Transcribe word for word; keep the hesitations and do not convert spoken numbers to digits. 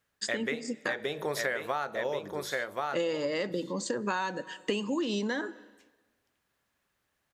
É bem, é bem conservada? É bem, é bem conservada? É, é bem conservada. Tem ruína,